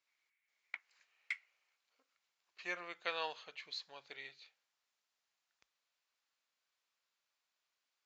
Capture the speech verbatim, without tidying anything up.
Первый канал хочу смотреть.